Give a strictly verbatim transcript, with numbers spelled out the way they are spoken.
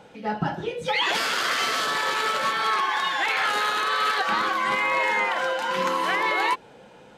Tidak Patricia.